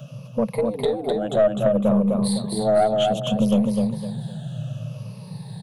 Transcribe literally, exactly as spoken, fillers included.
What can you do to return your dominance? You are anxious to begin.